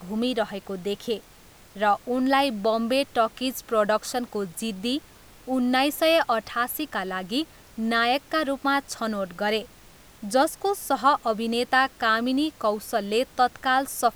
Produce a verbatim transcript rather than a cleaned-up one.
घुमिरहेको देखे र उनलाई बम्बे टकिज प्रोडक्सनको जिद्दी उन्नाइस सय अठासीका लागि नायकका रूपमा छनोट गरे, जसको सह-अभिनेता कामिनी कौशलले तत्काल